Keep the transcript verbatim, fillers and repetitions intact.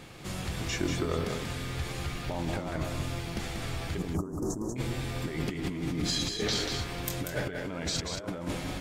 which is a long time. They gave me six back then, and I still have them.